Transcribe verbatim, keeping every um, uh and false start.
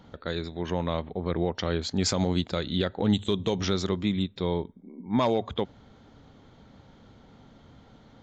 jaka jest włożona w Overwatcha, jest niesamowita i jak oni to dobrze zrobili, to mało kto